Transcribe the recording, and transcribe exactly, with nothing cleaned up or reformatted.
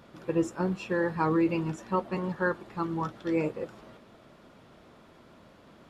but is unsure how reading is helping her become more creative.